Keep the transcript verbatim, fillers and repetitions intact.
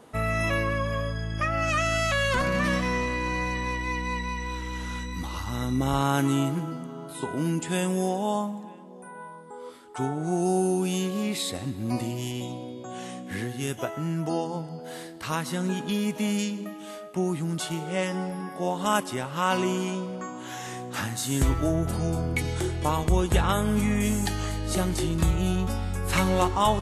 妈妈您总劝我注意身体，日夜奔波他乡异地，不用牵挂家里，含辛茹苦把我养育，想起你苍老